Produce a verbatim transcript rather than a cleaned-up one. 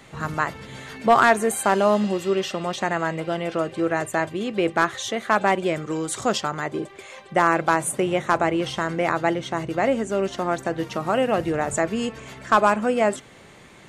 محمد. با عرض سلام حضور شما شنوندگان رادیو رضوی به بخش خبری امروز خوش آمدید. در بسته خبری شنبه اول شهریور هزار و چهارصد و چهار رادیو رضوی خبرهایی از